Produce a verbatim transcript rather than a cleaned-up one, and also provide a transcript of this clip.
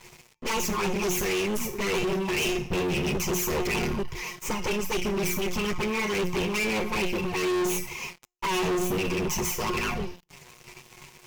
Also obvious signs that you might be needing to slow down. Some things that can be sneaking up in your life that you might not recognize as needing to slow down.